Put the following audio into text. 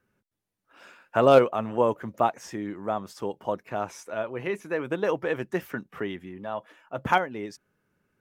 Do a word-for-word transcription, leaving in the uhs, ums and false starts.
Hello and welcome back to Rams Talk podcast. Uh, we're here today with a little bit of a different preview. Now, apparently it's